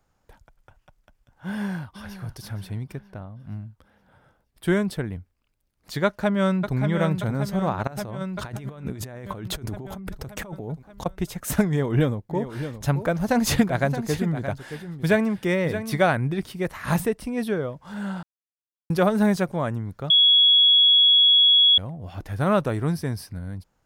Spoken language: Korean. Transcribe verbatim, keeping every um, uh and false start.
아, 이것도 참 재밌겠다. 음. 조현철님, 지각하면 동료랑 저는 서로 알아서 가디건 의자에 걸쳐두고 컴퓨터 켜고 커피 책상 위에 올려놓고 잠깐 화장실 나간 척 해줍니다. 부장님께 지각 안 들키게 다 세팅해줘요. 진짜 환상의 짝꿍 아닙니까? 와, 대단하다. 이런 센스는.